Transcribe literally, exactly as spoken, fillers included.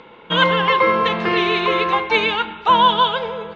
Der Krieger dir an